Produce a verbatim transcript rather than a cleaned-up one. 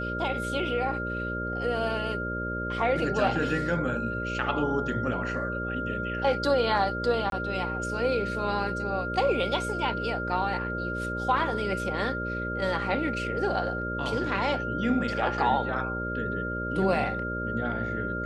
但是其实，呃，还是挺贵。奖学金根本啥都顶不了事儿的吧，一点点。哎，对呀，对呀，对呀，所以说就，但是人家性价比也高呀，你花的那个钱，嗯，还是值得的。哦、平台比较高，对对对，人家还是。